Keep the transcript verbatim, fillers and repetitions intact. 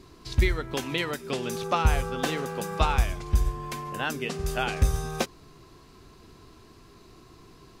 Spherical miracle inspires the lyrical fire, and I'm getting tired.